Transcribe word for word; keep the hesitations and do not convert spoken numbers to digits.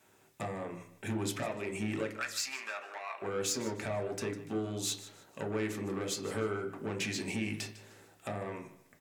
um, who was probably in heat. Like, I've seen that a lot, where a single cow will take bulls away from the rest of the herd when she's in heat. Um,